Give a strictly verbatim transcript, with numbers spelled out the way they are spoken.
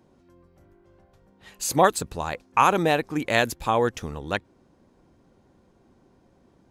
Smart Supply automatically adds power to an electric